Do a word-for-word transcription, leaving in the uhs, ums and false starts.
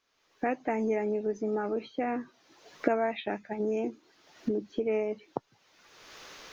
Batangiranye ubuzima bushya bw'abashakanye mu kirere.